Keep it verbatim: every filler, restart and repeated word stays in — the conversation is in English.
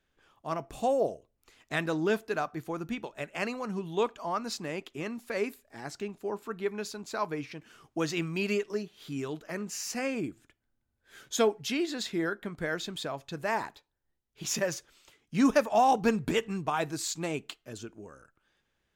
on a pole and to lift it up before the people. And anyone who looked on the snake in faith, asking for forgiveness and salvation, was immediately healed and saved. So Jesus here compares himself to that. He says, you have all been bitten by the snake, as it were.